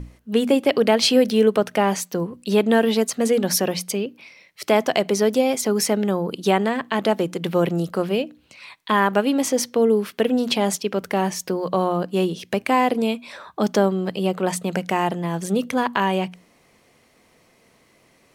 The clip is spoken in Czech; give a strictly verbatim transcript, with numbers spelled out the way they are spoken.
Vítejte u dalšího dílu podcastu Jednorožec mezi nosorožci. V této epizodě jsou se mnou Jana a David Dvorníkovi a bavíme se spolu v první části podcastu o jejich pekárně, o tom, jak vlastně pekárna vznikla a jak